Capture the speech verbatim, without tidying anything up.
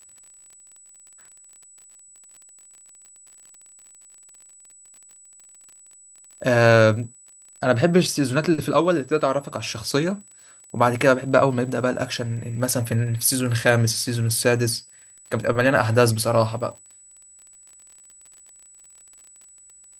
آه انا بحب السيزونات اللي في الاول اللي تبدا تعرفك على الشخصيه، وبعد كده بحب اول ما يبدا بقى الاكشن مثلا في في السيزون الخامس السيزون السادس، كانت بتبقى مليانه احداث بصراحه بقى.